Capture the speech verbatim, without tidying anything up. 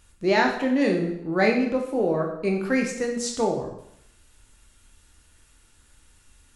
The afternoon, rainy before, increased in storm.